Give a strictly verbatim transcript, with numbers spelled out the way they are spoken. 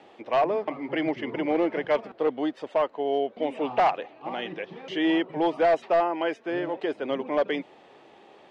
Centrală. În primul și în primul rând, cred că ar trebui să facă o consultare înainte. Și plus de asta mai este o chestie. Noi lucrăm la pe